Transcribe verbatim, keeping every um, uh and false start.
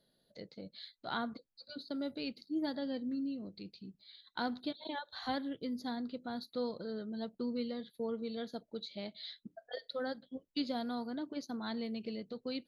थे थे तो आप देखोगे उस समय पे इतनी ज्यादा गर्मी नहीं होती थी। अब क्या है, अब हर इंसान के पास तो अ, मतलब टू व्हीलर फोर व्हीलर सब कुछ है। अगर थोड़ा दूर भी जाना होगा ना कोई सामान लेने के लिए, तो कोई